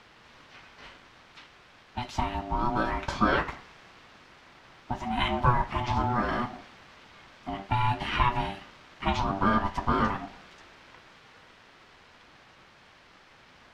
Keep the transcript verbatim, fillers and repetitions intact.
It's a Walmart clock with an N-bar pendulum rod and a big, heavy pendulum rod at the bottom.